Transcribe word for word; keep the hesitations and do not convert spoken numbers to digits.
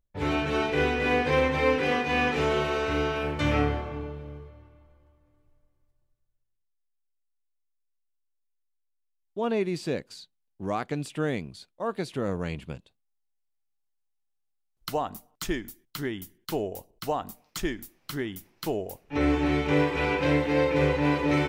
one eighty-six. Rockin' Strings, orchestra arrangement. One, two, three, four. One, two, three, four.